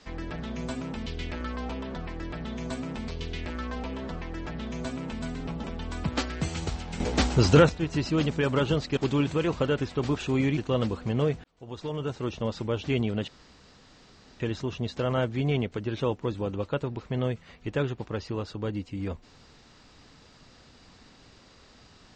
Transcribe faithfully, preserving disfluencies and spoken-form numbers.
Здравствуйте. Сегодня Преображенский удовлетворил ходатайство бывшего юриста Светланы Бахминой об условно-досрочном освобождении. В начале слушания сторона обвинения поддержала просьбу адвокатов Бахминой и также попросила освободить ее.